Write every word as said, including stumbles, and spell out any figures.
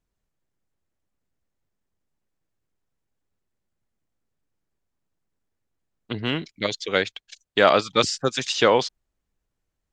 Mhm, da hast du recht. Ja, also das ist tatsächlich ja auch